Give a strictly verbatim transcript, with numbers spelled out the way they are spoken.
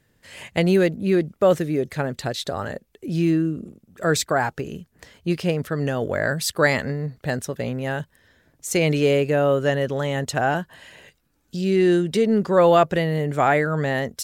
And you had, you had, both of you had kind of touched on it. You are scrappy. You came from nowhere, Scranton, Pennsylvania, San Diego, then Atlanta. You didn't grow up in an environment